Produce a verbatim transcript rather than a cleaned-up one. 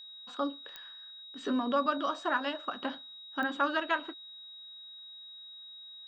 حصل، بس الموضوع برضه أثّر عليَّ في وقتها، فأنا مش عاوزة أرجع لفك